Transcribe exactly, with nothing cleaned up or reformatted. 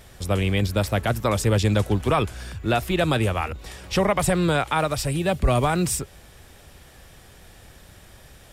esdeveniments destacats de la seva agenda cultural, la Fira Medieval. Això ho repassem ara de seguida, però abans